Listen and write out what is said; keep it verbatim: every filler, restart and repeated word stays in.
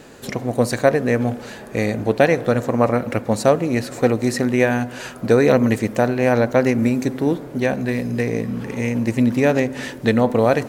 Nosotros como concejales debemos eh, votar y actuar en forma re responsable, y eso fue lo que hice el día de hoy al manifestarle al alcalde mi inquietud ya de, de, de, en definitiva de, de no aprobar